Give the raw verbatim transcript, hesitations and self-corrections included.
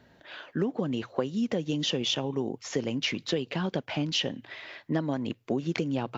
如果你唯一的应税收入是领取最高的 pension， 那么你不一定要保